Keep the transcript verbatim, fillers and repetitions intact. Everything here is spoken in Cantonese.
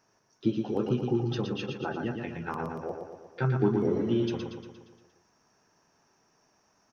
結果啲觀眾出嚟一定鬧我，根本冇呢種